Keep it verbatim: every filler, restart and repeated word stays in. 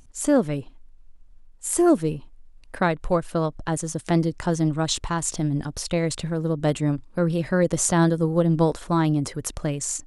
"Sylvie! Sylvie!" cried poor Philip as his offended cousin rushed past him and upstairs to her little bedroom, where he heard the sound of the wooden bolt flying into its place.